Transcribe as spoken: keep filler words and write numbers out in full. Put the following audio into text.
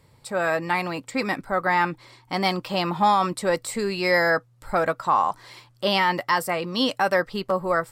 to a nine-week treatment program and then came home to a two-year protocol. And as I meet other people who are